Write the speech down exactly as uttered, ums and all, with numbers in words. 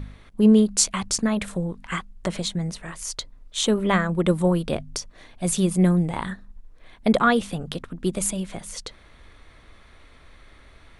We meet at nightfall at the Fisherman's Rest. Chauvelin would avoid it, as he is known there, and I think it would be the safest.